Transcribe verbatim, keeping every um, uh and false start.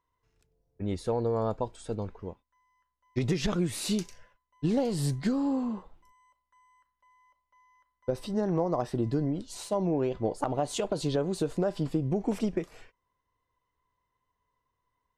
Venez, sort devant ma porte, tout ça dans le couloir. J'ai déjà réussi. Let's go. Bah finalement, on aurait fait les deux nuits sans mourir. Bon, ça me rassure parce que j'avoue, ce F NAF, il fait beaucoup flipper.